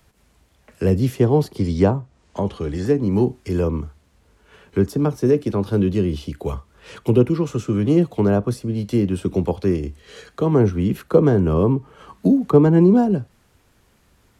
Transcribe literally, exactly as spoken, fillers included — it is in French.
la différence qu'il y a entre les animaux et l'homme. Le Tzemar Tzedek est en train de dire ici quoi ? Qu'on doit toujours se souvenir qu'on a la possibilité de se comporter comme un juif, comme un homme ou comme un animal.